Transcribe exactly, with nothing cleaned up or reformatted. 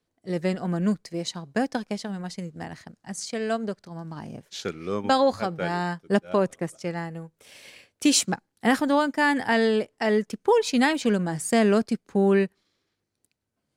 לבין אומנות, ויש הרבה יותר קשר ממה שנדמה לכם. אז שלום דוקטור ממרייב. שלום. ברוך הבא לפודקאסט שלנו. תשמע, אנחנו מדברים כאן על, על טיפול שיניים שהוא למעשה לא טיפול